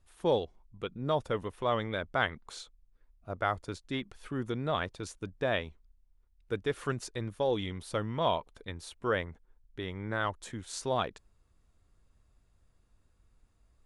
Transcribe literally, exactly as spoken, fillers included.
full but not overflowing their banks, about as deep through the night as the day, the difference in volume so marked in spring being now too slight